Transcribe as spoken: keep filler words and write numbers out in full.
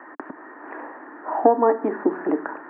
Хома и суслик.